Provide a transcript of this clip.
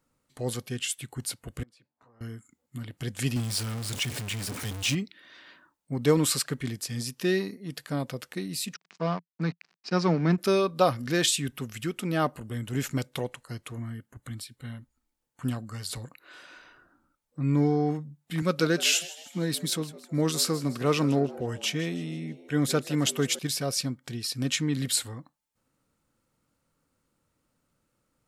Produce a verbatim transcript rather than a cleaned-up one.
ползват тези частоти, които са по принцип нали, предвидени за, за четири джи и за пет джи. Отделно са скъпи лицензите и така нататък. И всичко това... Не. Сега за момента, да, гледаш си YouTube видеото, няма проблем. Дори в метрото, където нали, по принцип е понякога е зор. Но има далеч, нали, смисъл, може да се надгражда много повече и примерно сега ти имаш сто и четирийсет, аз имам трийсет. Не, че ми липсва.